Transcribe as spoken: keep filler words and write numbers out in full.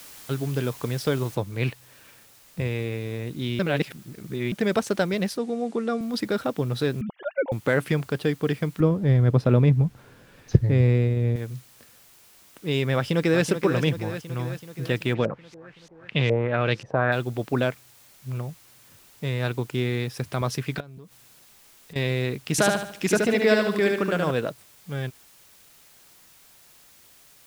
álbum de los comienzos de los dos mil. Eh, y ¿viste? Me pasa también eso como con la música de Japón, no sé, con Perfume, ¿cachai? Por ejemplo, eh, me pasa lo mismo. Sí. Eh, y me imagino que debe imagino ser por lo mismo, ¿no? Ya que, bueno, eh, ahora quizás es algo popular, ¿no? Eh, algo que se está masificando. Eh, quizás, quizás, quizás tiene que ver algo que ver con la novedad.